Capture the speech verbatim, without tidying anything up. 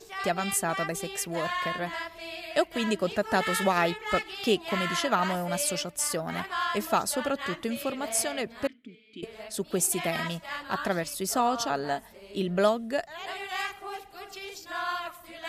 avanzata dai sex worker e ho quindi contattato Swipe, che come dicevamo è un'associazione e fa soprattutto informazione per tutti su questi temi attraverso i social, il blog